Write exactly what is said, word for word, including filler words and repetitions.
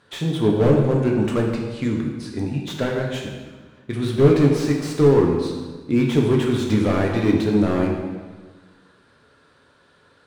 Were one hundred twenty cubits in each direction. It was built in six stories, each of which was divided into nine